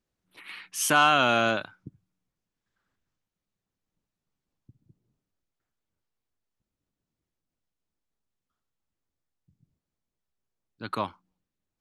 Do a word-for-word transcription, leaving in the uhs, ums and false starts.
Ça, euh, d'accord.